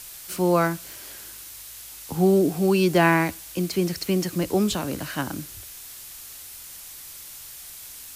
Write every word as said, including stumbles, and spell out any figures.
voor hoe, hoe je daar in twintig twintig mee om zou willen gaan.